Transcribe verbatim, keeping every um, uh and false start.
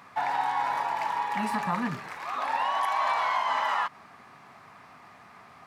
Thanks for coming.